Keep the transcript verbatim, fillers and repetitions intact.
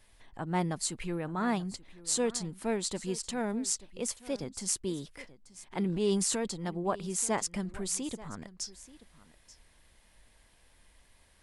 A man of superior mind, certain first of his terms, is fitted to speak, and being certain of what he says can proceed upon it.